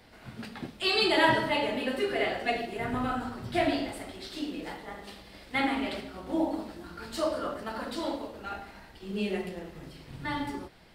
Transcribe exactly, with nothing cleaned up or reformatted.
Én minden áldott reggel még a tükör előtt megígérem magamnak, hogy kemény leszek és kíméletlen. Nem engedek a bókoknak, a csokroknak, a csókoknak. Kíméletlen vagy? Nem tudom.